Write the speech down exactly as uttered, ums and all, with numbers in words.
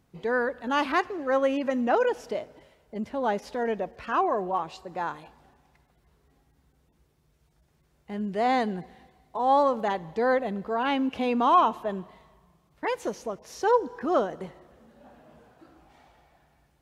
dirt, and I hadn't really even noticed it until I started to power wash the guy. And then all of that dirt and grime came off, and Francis looked so good.